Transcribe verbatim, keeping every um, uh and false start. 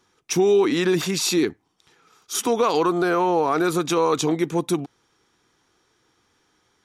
조일희 씨, 수도가 얼었네요. 안에서 저 전기포트